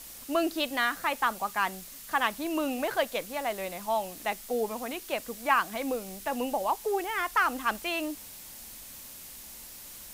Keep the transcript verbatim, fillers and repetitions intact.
มึงคิดนะใครต่ำกว่ากันขนาดที่มึงไม่เคยเก็บที่อะไรเลยในห้องแต่กูเป็นคนที่เก็บทุกอย่างให้มึงแต่มึงบอกว่ากูเนี่ยนะต่ำถามจริง